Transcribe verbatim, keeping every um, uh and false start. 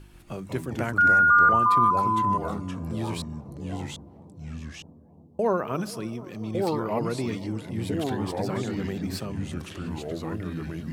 of different um, backgrounds want to include want to more users. users. users. Or honestly, I mean, if you're already a user experience designer, there may be some user experience designer. There may be